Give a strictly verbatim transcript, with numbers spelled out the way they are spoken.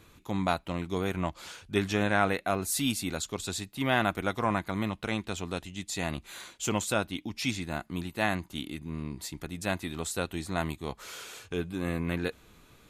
combattono il governo del generale al-Sisi. La scorsa settimana, per la cronaca, almeno trenta soldati egiziani sono stati uccisi da militanti e simpatizzanti dello Stato islamico eh, nel